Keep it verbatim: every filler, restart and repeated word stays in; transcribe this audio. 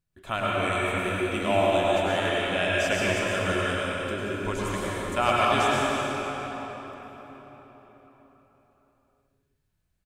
You're kind of waiting for the, the all-in trade that signals that they're ready to push this thing to the top. I just